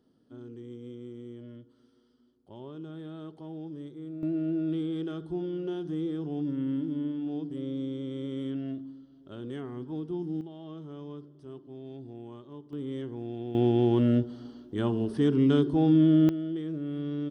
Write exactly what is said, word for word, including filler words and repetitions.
أليم. قال يا قوم إني لكم نذير مبين أن اعبدوا الله واتقوه وأطيعون يغفر لكم